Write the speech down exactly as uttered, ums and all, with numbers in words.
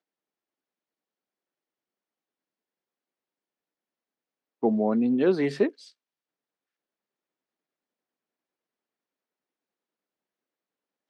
¿Como niños dices?